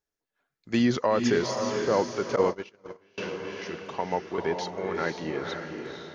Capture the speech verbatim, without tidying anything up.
These artists felt the television should come up with its own ideas.